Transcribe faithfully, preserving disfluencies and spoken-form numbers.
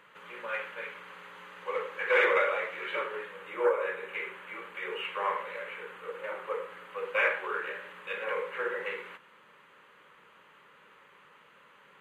You might think, well, I tell you what I'd like to do. For some reason, you ought to indicate you feel strongly I should go. Yeah, put, put that word in, and that'll trigger me.